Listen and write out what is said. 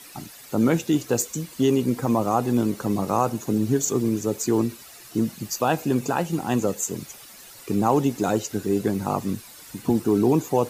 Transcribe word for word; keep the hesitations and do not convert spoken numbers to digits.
an. Dann möchte ich, dass diejenigen Kameradinnen und Kameraden von den Hilfsorganisationen, die im Zweifel im gleichen Einsatz sind, genau die gleichen Regeln haben in puncto Lohnfort-